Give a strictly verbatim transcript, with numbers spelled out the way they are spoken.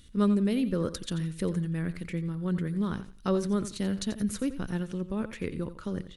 Among the many billets which I have filled in America during my wandering life, I was once janitor and sweeper at a laboratory at York College.